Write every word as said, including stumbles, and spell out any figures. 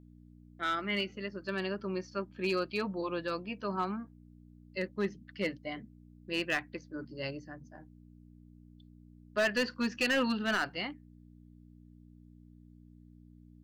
हाँ, मैंने इसीलिए सोचा, मैंने कहा तुम इस वक्त फ्री होती हो, बोर हो जाओगी, तो हम क्विज खेलते हैं, मेरी प्रैक्टिस भी होती जाएगी साथ साथ। पर तो इस क्विज के ना रूल्स बनाते हैं।